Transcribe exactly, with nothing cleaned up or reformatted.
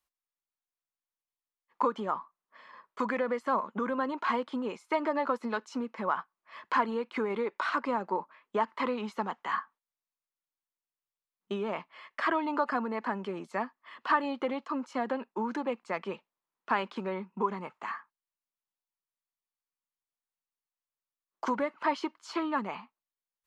곧이어 북유럽에서 노르마닌 바이킹이 생강을 거슬러 침입해와 파리의 교회를 파괴하고 약탈을 일삼았다. 이에 카롤린거 가문의 반개이자 파리 일대를 통치하던 우드 백작이 바이킹을 몰아냈다. 구백팔십칠 년에